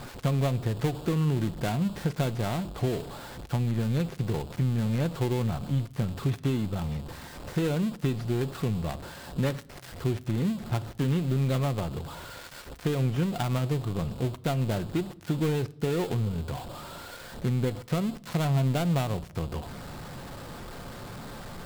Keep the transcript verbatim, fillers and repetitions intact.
정광태 독도는 우리 땅, 태사자 도, 정일영의 기도, 김명의 도로남, 이천 도시의 이방인, 세연 제주도의 푸른밤, 넥스트 도시인 박준희 눈 감아봐도, 최영준 아마도 그건, 옥상 달빛 수고했어요 오늘도, 임백천 사랑한단 말 없어도.